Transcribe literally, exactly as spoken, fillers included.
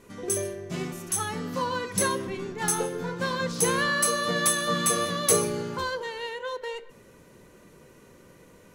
It's time for jumping down from the shelf.